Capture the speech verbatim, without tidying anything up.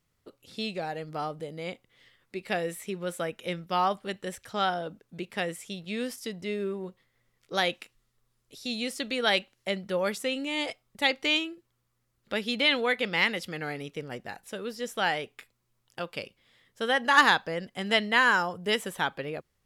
he got involved in it, because he was like involved with this club because he used to do like, he used to be like endorsing it type thing, but he didn't work in management or anything like that. So it was just like, okay. So then that happened. And then now this is happening.